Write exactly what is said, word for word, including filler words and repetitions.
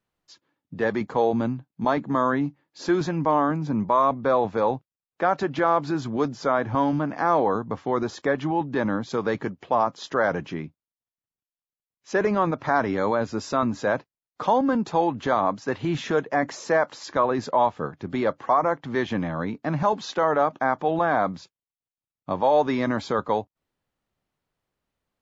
Debbie Coleman, Mike Murray, Susan Barnes, and Bob Belleville got to Jobs's Woodside home an hour before the scheduled dinner so they could plot strategy. Sitting on the patio as the sun set, Coleman told Jobs that he should accept Scully's offer to be a product visionary and help start up Apple Labs. Of all the inner circle,